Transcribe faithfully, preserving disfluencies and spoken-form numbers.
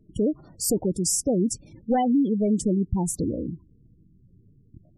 Sokoto State, where he eventually passed away.